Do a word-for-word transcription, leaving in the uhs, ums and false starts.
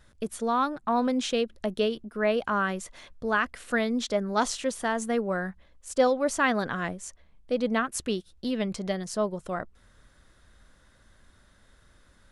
its long, almond-shaped, agate gray eyes, black-fringed and lustrous as they were, still were silent eyes. They did not speak, even to Dennis Oglethorpe.